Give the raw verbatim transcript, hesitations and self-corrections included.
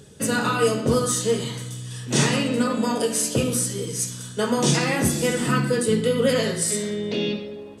All your bullshit. Ain't no more excuses. No more asking, how could you do this?